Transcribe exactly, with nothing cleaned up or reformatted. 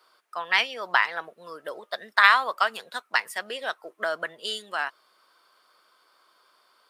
Còn nếu như bạn là một người đủ tỉnh táo và có nhận thức, bạn sẽ biết là cuộc đời bình yên và